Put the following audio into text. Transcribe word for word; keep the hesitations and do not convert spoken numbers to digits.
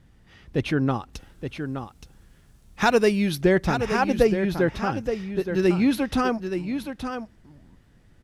that you're not. That you're not. How do they use their time? How did they use their time? How did they use their time? Do they use their time? Do they use their time?